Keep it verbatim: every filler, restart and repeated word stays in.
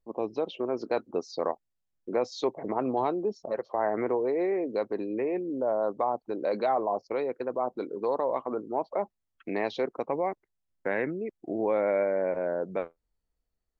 متهزرش وناس جد الصراحة. جه الصبح مع المهندس، عرفوا هيعملوا ايه، جه بالليل آه، بعت لل- جه على العصرية كده، بعت للإدارة وأخد الموافقة إن هي شركة طبعا، فاهمني، وبس.